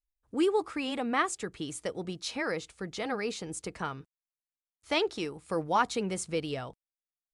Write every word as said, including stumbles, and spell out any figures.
We will create a masterpiece that will be cherished for generations to come. Thank you for watching this video.